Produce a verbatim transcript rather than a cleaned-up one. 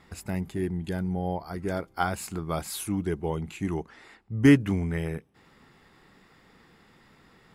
هستن که میگن ما اگر اصل و سود بانکی رو بدون